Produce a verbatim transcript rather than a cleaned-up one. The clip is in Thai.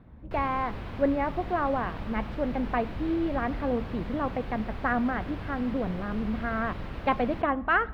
พี่แกวันนี้พวกเราอ่ะนัดชวนกันไปที่ร้านคาราโอเกะที่เราไปกันประจำอ่ะที่ทางด่วนรามอินทราแกไปด้วยกันปะ